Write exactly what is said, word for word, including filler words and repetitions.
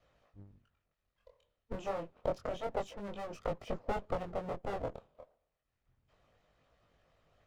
Джой, подскажи, почему девушка приходит по любому поводу?